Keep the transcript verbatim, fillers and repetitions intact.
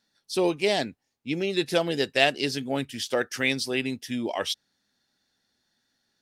So again, you mean to tell me that that isn't going to start translating to our